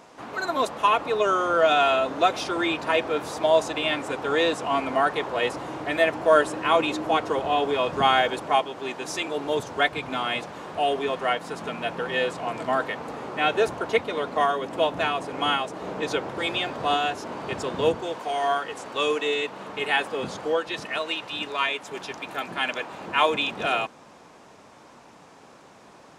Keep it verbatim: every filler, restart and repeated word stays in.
One of the most popular uh, luxury type of small sedans that there is on the marketplace, and then of course Audi's Quattro all-wheel drive is probably the single most recognized all-wheel drive system that there is on the market. Now this particular car with twelve thousand miles is a Premium Plus. It's a local car, it's loaded, it has those gorgeous L E D lights which have become kind of an Audi uh,